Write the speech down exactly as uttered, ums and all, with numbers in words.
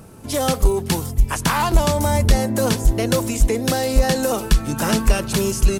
Juggle post, I stand on my ten toes. They no fit stain my yellow. You can't catch me sleep.